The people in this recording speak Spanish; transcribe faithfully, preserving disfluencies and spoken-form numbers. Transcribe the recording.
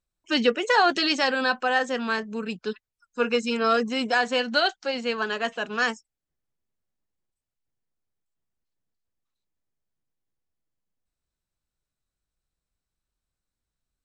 Pues yo pensaba utilizar una para hacer más burritos, porque si no, de- hacer dos, pues se van a gastar más.